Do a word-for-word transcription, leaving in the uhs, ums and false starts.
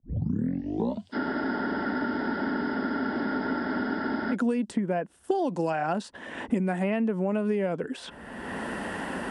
to that full glass in the hand of one of the others.